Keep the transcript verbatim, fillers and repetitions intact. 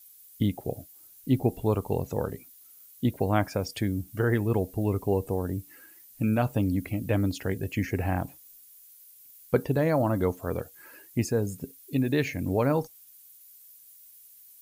equal. Equal political authority. Equal access to very little political authority and nothing you can't demonstrate that you should have. But today I want to go further. He says, in addition, what else?